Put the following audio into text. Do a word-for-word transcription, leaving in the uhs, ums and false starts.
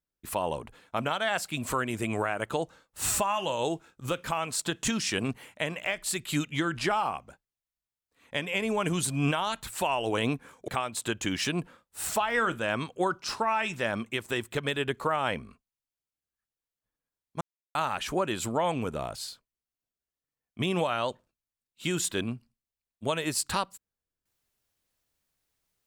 followed. I'm not asking for anything radical. Follow the Constitution and execute your job. And anyone who's not following the Constitution, fire them or try them if they've committed a crime. My gosh, what is wrong with us? Meanwhile, Houston, one of its top